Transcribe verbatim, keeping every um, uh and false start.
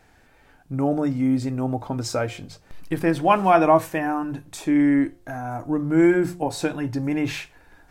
normally use in normal conversations. If there's one way that I've found to uh, remove or certainly diminish